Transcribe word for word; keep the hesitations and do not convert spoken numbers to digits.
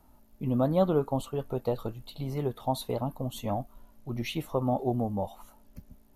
Une manière de le construire peut être d'utiliser le transfert inconscient ou du chiffrement homomorphe.